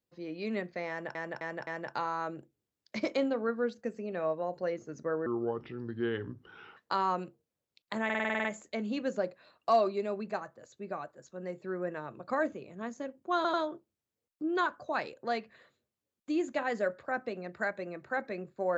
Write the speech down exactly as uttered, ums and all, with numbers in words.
Union fan, and and and um, in the Rivers Casino of all places where we were watching the game. Um, and I and he was like, "Oh, you know, we got this, we got this." When they threw in uh, McCarthy, and I said, "Well, not quite. Like, these guys are prepping and prepping and prepping for."